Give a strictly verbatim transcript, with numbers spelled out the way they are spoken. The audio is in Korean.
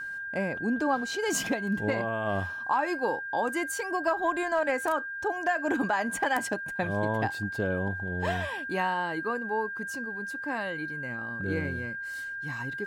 네, 운동하고 쉬는 시간인데 와. 아이고 어제 친구가 홀인원해서 통닭으로 만찬하셨답니다. 어, 진짜요? 오. 야 이건 뭐 그 친구분 축하할 일이네요. 네. 예, 예. 야 이렇게